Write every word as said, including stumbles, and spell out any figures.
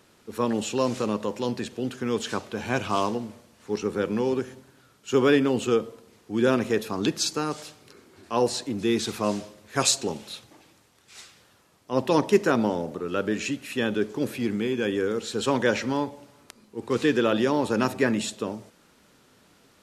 van ons land aan het Atlantisch Bondgenootschap te herhalen, voor zover nodig, zowel in onze hoedanigheid van lidstaat als in deze van gastland. En tant qu'État-membre, la Belgique vient de confirmer d'ailleurs ses engagements aux côtés de l'Alliance en Afghanistan,